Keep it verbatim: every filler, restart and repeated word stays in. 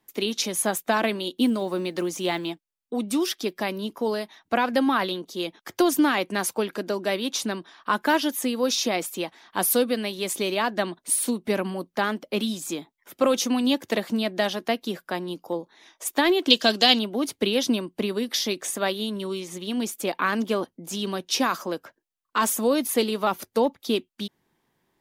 встречи со старыми и новыми друзьями. У Дюшки каникулы, правда маленькие. Кто знает, насколько долговечным окажется его счастье, особенно если рядом супермутант Ризи. Впрочем, у некоторых нет даже таких каникул. Станет ли когда-нибудь прежним привыкший к своей неуязвимости ангел Дима Чахлык? Освоится ли в автопке пи...